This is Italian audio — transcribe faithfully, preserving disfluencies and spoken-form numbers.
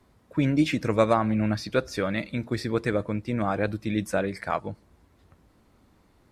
Quindi ci trovavamo in una situazione in cui si poteva continuare ad utilizzare il cavo.